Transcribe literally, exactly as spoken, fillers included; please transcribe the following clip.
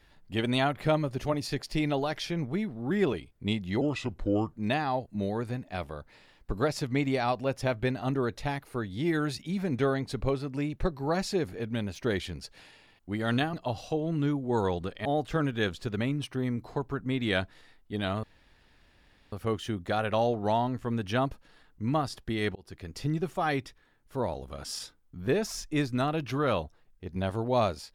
Given the outcome of the twenty sixteen election, we really need your support now more than ever. Progressive media outlets have been under attack for years, even during supposedly progressive administrations. We are now in a whole new world, and alternatives to the mainstream corporate media, you know, the folks who got it all wrong from the jump, must be able to continue the fight for all of us. This is not a drill. It never was.